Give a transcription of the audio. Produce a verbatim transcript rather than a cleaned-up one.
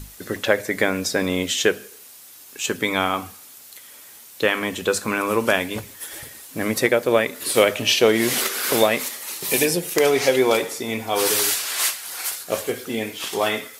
to protect against any ship shipping uh, damage. It does come in a little baggie. Let me take out the light so I can show you the light. It is a fairly heavy light, seeing how it is a fifty inch light.